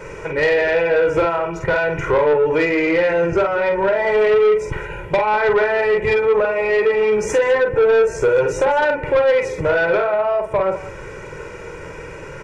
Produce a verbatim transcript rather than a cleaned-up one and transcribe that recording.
Mechanisms control the enzyme rates by regulating synthesis and placement of phosphate.